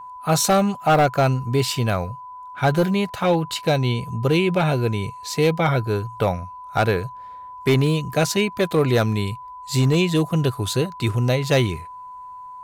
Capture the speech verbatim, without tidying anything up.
आसाम-आराकान बेसिनाव हादोरनि थाव थिखानि ब्रै बाहागोनि से बाहागो दं आरो बेनि गासै पेट्रलियामनि जिनै जौखोन्दोखौसो दिहुन्नाय जायो।